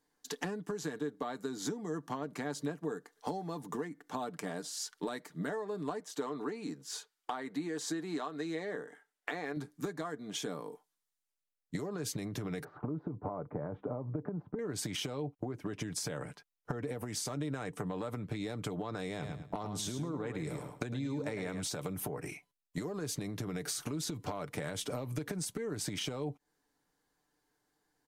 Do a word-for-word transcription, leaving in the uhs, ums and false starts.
and presented by the Zoomer Podcast Network, home of great podcasts like Marilyn Lightstone Reads, Idea City on the Air, and The Garden Show. You're listening to an exclusive podcast of The Conspiracy Show with Richard Syrett. Heard every Sunday night from eleven p.m. to one a.m. on Zoomer Radio, the new A M seven forty. You're listening to an exclusive podcast of The Conspiracy Show